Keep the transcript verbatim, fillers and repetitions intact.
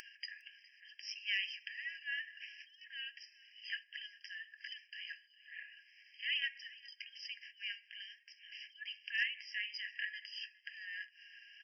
Wat zie jij gebeuren voordat jouw klant een klant bij jou overhaalt? Jij hebt een oplossing voor jouw klant, maar voor die tijd zijn ze aan het zoeken